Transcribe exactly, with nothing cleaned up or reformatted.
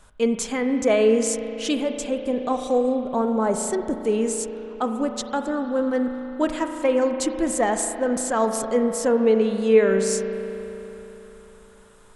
In ten days, she had taken a hold on my sympathies, of which other women would have failed to possess themselves in so many years.